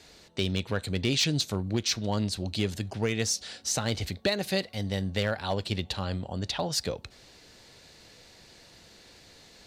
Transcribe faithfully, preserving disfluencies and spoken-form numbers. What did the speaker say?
They make recommendations for which ones will give the greatest scientific benefit and then their allocated time on the telescope.